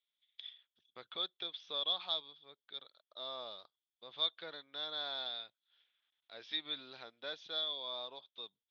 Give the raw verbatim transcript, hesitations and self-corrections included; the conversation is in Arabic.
فكنت بصراحة بافكّر آه، بافكّر إن أنا أسيب الهندسة وأروح طِب.